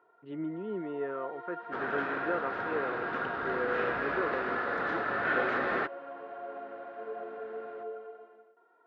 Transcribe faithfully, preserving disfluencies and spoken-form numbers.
J'ai minuit, mais heu, en fait, c'est de vingt-deux heures après, heu, c'est, heu, neuf heures dans le dans le